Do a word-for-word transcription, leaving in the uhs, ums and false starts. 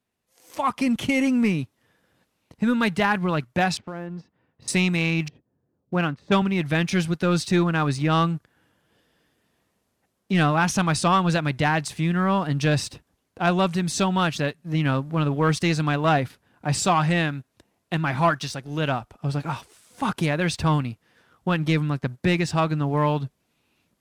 fucking kidding me? Him and my dad were like best friends, same age. Went on so many adventures with those two when I was young. You know, last time I saw him was at my dad's funeral, and just, I loved him so much that, you know, one of the worst days of my life, I saw him, and my heart just like lit up. I was like, oh, fuck yeah, there's Tony. Went and gave him like the biggest hug in the world.